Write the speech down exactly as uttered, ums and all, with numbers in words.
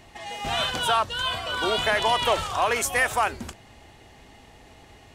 Cap. Luka je gotov, ali i Stefan.